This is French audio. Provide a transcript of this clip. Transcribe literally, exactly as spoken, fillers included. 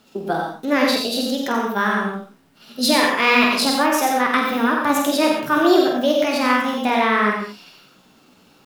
Bon, non, je, je dis qu'on va. Je, euh, je vole sur l'avion parce que je promis, vu que j'arrive de la